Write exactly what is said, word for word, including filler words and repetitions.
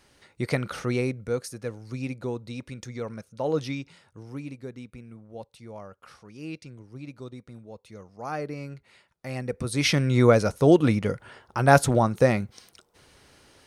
You can create books that really go deep into your methodology, really go deep in what you are creating, really go deep in what you're writing, and they position you as a thought leader. And that's one thing.